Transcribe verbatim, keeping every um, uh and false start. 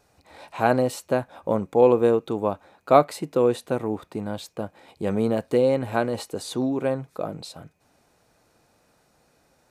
Hänestä on polveutuva kaksitoista ruhtinasta, ja minä teen hänestä suuren kansan.